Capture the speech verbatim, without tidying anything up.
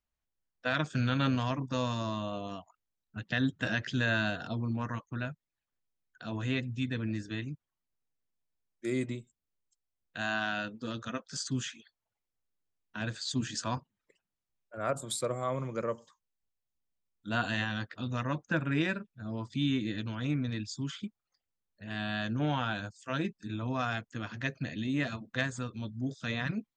تعرف إن أنا النهاردة أكلت أكلة أول مرة أكلها، أو هي جديدة بالنسبة لي. ايه دي؟ آه د- جربت السوشي. عارف السوشي صح؟ انا عارفه الصراحه، عمري ما جربته. لا يعني جربت الرير. هو في نوعين من السوشي. آه نوع فرايد اللي هو بتبقى حاجات مقلية أو جاهزة مطبوخة يعني.